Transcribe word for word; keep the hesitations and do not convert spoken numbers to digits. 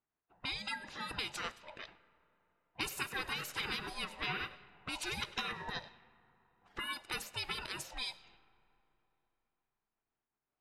بین اونها نجات میده. استفاده از کلمه و به جای اما. براد استیون اسمیت